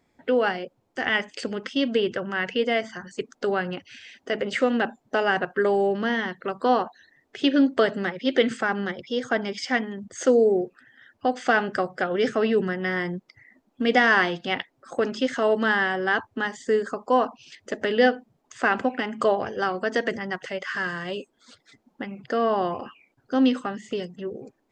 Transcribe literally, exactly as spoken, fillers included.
ด้วยแต่อาจสมมติพี่บีดออกมาพี่ได้สามสิบตัวเนี่ยแต่เป็นช่วงแบบตลาดแบบโลมากแล้วก็พี่เพิ่งเปิดใหม่พี่เป็นฟาร์มใหม่พี่คอนเน็กชันสู้พวกฟาร์มเก่าๆที่เขาอยู่มานานไม่ได้เงี้ยคนที่เขามารับมาซื้อเขาก็จะไปเลือกฟาร์มพวกนั้นก่อนเราก็จะเป็นอันดับท้ายๆมันก็ก็มีความเสี่ยงอยู่